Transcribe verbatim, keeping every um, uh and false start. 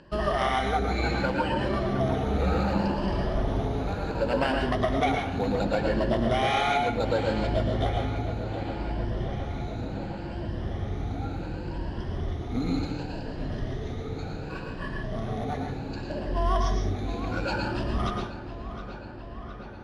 Nakikita mo yun. Ito naman si matanda. Punta tayo kay matanda. Punta tayo kay matanda. Hmm.